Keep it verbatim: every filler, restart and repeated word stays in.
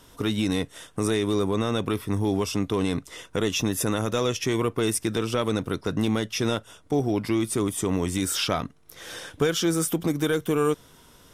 країни, заявила вона на брифінгу у Вашингтоні. Речниця нагадала, що європейські держави, наприклад, Німеччина, погоджуються у цьому зі США. Перший заступник директора